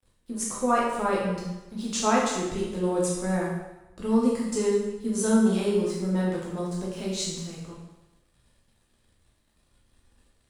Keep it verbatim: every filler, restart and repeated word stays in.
He was quite frightened, and he tried to repeat the Lord's Prayer, but all he could do, he was only able to remember the multiplication table.